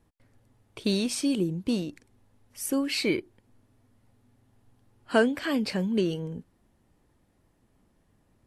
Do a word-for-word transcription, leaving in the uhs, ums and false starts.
题西林壁，苏轼。横看成岭